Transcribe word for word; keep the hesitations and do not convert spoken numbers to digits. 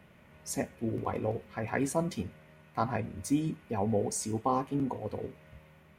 石湖圍路係喺新田，但係唔知有冇小巴經嗰度